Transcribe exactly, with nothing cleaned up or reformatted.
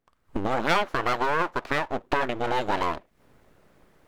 Morreu, foi na rua porque o Tony me levou lá.